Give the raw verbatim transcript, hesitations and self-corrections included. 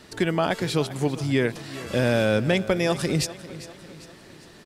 kunnen maken, zoals bijvoorbeeld hier uh, mengpaneel geïnstalleerd.